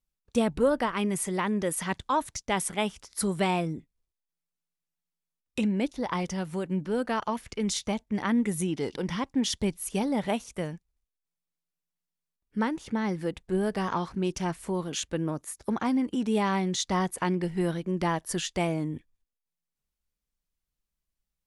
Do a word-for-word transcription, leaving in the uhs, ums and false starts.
Der Bürger eines Landes hat oft das Recht zu wählen. Im Mittelalter wurden Bürger oft in Städten angesiedelt und hatten spezielle Rechte. Manchmal wird Bürger auch metaphorisch benutzt, um einen idealen Staatsangehörigen darzustellen.